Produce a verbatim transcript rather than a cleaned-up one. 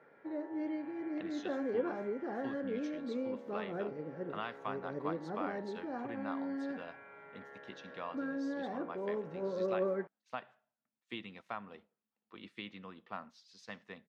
And it's just full of, full of nutrients, full of flavour, and I find that quite inspiring. So putting that onto the into the kitchen garden is, is one of my favourite things. It's like it's like feeding a family, but you're feeding all your plants. It's the same thing.